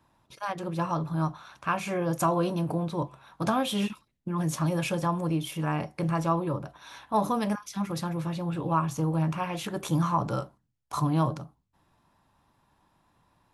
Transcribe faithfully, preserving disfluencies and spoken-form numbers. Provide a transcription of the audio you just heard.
现在这个比较好的朋友，他是早我一年工作，我当时其实是那种很强烈的社交目的去来跟他交友的，然后我后面跟他相处相处，发现我说哇塞，我感觉他还是个挺好的朋友的。